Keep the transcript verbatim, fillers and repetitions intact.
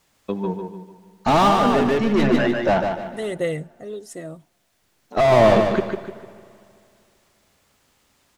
여보. 아, 네, 팁이 하나 있다. 네네, 알려주세요. 어, 그, 그,